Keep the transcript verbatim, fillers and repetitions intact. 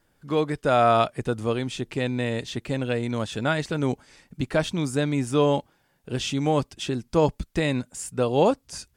גוג את, ה, את הדברים שכן, שכן ראינו השנה. יש לנו, ביקשנו זה מזו רשימות של טופ עשר סדרות,